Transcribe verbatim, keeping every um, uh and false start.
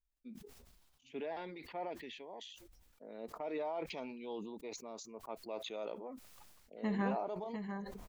süren bir kar akışı var. Ee, kar yağarken yolculuk esnasında takla atıyor araba. Ee, ve arabanın